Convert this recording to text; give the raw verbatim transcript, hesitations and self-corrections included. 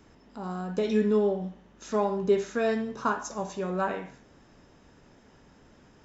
uh that you know from different parts of your life